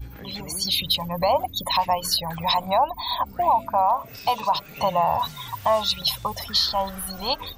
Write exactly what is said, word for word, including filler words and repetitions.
le six futurs Nobel qui travaille sur l'uranium, ou encore Edward Teller, un juif autrichien exilé